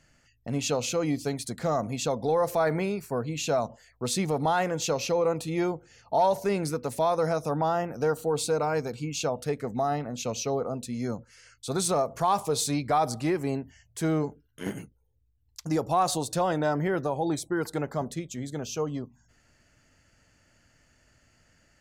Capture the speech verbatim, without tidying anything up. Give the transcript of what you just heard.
and he shall show you things to come. He shall glorify me, for he shall receive of mine, and shall show it unto you. All things that the Father hath are mine, therefore said I, that he shall take of mine, and shall show it unto you. So this is a prophecy God's giving to the apostles, telling them, here, the Holy Spirit's going to come teach you. He's going to show you